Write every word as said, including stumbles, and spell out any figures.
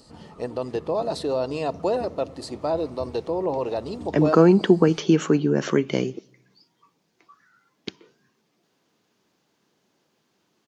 en donde toda la ciudadanía pueda participar, en donde todos los organismos I'm going to wait here for you every day.